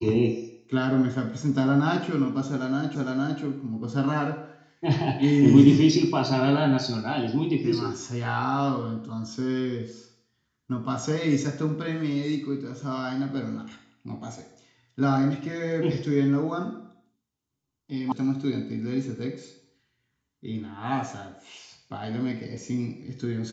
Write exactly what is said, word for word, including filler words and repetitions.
Sí. Claro, me fui a presentar a Nacho, no pasé a la Nacho, a la Nacho, como cosa rara. Y es muy difícil pasar a la nacional, es muy difícil. Demasiado, entonces no pasé, hice hasta un premédico y toda esa vaina, pero nada, no pasé. La vaina es que estudié en la U A M, eh, estamos estudiantil de ICETEX, y nada, o sea, bailo me quedé sin estudiar.